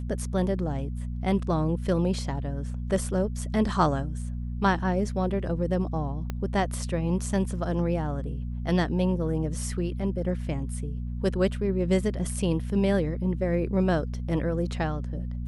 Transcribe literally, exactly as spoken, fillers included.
but splendid lights and long filmy shadows, the slopes and hollows. My eyes wandered over them all with that strange sense of unreality and that mingling of sweet and bitter fancy with which we revisit a scene familiar in very remote and early childhood.